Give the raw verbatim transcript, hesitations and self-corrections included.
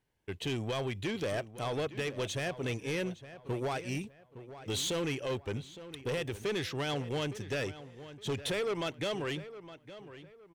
Too. While we do that, I'll update what's happening in Hawaii, the Sony Open. They had to finish round one today. So Taylor Montgomery